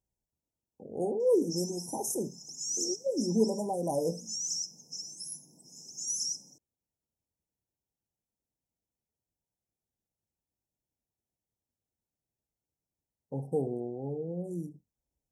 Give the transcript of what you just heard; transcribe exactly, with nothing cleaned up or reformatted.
โอ้ยเมนูคลาสสิกพูดแล้วน้ำลายไหลโอ้โห